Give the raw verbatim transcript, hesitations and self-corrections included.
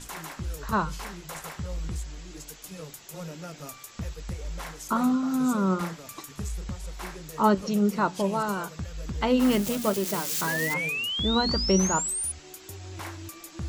Ha.อ๋อ อ๋อ จริงค่ะ เพราะว่าไอ้เงินที่บริจาคไปอะ ไม่ว่าจะเป็นแบบ